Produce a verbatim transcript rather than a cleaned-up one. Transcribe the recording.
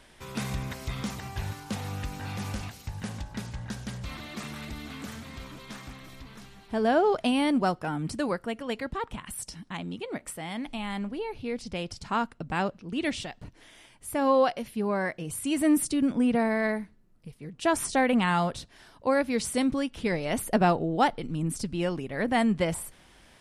Hello and welcome to the Work Like a Laker podcast. I'm Megan Rickson, and we are here today to talk about leadership. So if you're a seasoned student leader, if you're just starting out, or if you're simply curious about what it means to be a leader, then this